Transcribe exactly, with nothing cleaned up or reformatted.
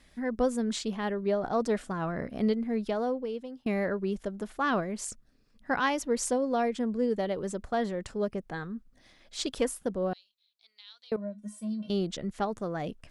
In her bosom she had a real elderflower, and in her yellow waving hair a wreath of the flowers. Her eyes were so large and blue that it was a pleasure to look at them. She kissed the boy, and now they were of the same age and felt alike.